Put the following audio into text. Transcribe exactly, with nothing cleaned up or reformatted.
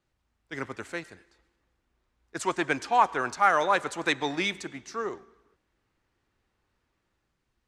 They're going to put their faith in it. It's what they've been taught their entire life. It's what they believe to be true.